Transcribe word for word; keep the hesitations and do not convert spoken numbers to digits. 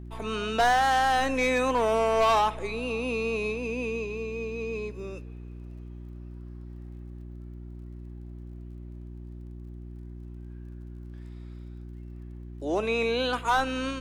الرحمن الرحيم قل الحمد